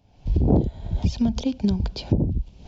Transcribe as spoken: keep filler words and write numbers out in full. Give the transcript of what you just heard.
смотреть ногти